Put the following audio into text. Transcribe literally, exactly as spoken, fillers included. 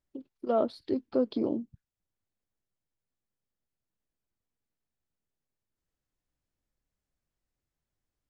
Plastic का क्यों?